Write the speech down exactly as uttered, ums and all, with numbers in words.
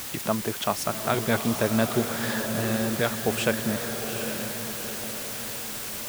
w tamtych czasach, tak? Brak internetu, brak powszechnych